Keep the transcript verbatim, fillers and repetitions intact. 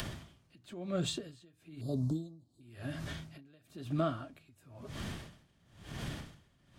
It's almost as if he had been here and left his mark, he thought.